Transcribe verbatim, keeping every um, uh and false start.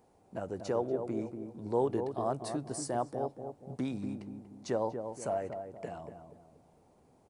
Now the gel will be loaded onto the sample bead, gel side down.